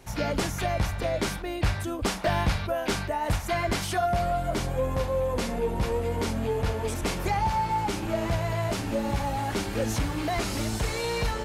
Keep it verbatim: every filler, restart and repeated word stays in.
Yeah, your sex takes me to paradise and shows. Yeah, yeah, yeah, 'cause you make me feel